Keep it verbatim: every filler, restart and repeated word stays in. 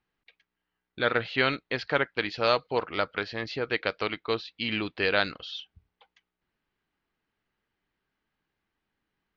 La región es caracterizada por la presencia de católicos y luteranos.